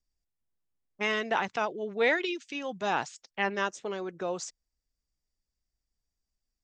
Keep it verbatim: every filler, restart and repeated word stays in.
And I thought, well, where do you feel best? And that's when I would go